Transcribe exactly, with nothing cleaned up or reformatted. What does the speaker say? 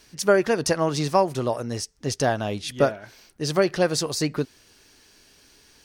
It's very clever. Technology's evolved a lot in this, this day and age, yeah. but there's a very clever sort of sequence.